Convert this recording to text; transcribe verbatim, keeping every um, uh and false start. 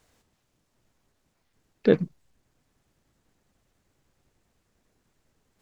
Te-